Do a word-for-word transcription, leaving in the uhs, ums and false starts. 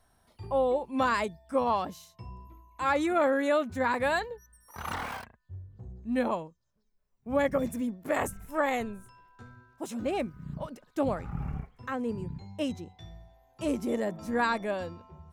Oh my gosh! Are you a real dragon? No. We're going to be best friends! What's your name? Oh, d- don't worry. I'll name you A J. A J the Dragon.